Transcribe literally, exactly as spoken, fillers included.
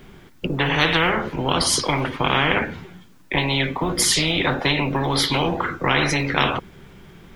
The header was on fire, and you could see a thin blue smoke rising up.